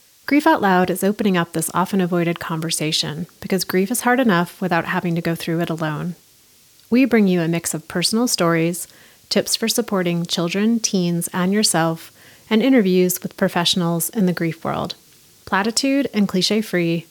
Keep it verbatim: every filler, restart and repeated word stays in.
Grief Out Loud is opening up this often avoided conversation because grief is hard enough without having to go through it alone. We bring you a mix of personal stories, tips for supporting children, teens, and yourself, and interviews with professionals in the grief world. Platitude and cliche-free,